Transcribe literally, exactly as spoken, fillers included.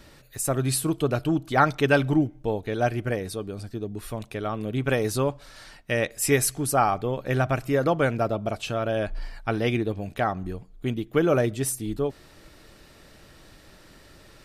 è stato distrutto da tutti, anche dal gruppo che l'ha ripreso. Abbiamo sentito Buffon che l'hanno ripreso, eh, si è scusato e la partita dopo è andato a abbracciare Allegri dopo un cambio, quindi quello l'hai gestito.